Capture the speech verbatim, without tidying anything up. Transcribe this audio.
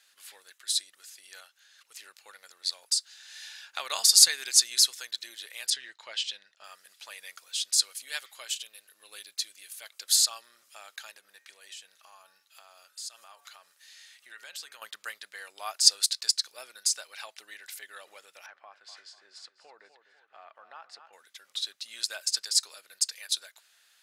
before they proceed with the uh, with your reporting of the results. I would also say that it's a useful thing to do to answer your question um, in plain English. And so if you have a question in, related to the effect of some uh, kind of manipulation on uh, some outcome, you're eventually going to bring to bear lots of statistical evidence that would help the reader to figure out whether the hypothesis is supported uh, or not supported, or to, to use that statistical evidence to answer that question.